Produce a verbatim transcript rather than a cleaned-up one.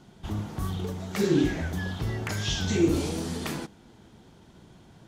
Clear. Steady.